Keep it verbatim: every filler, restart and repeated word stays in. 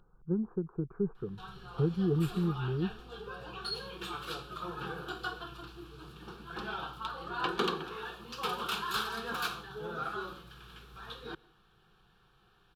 Then said Sir Tristram, heard ye anything of me?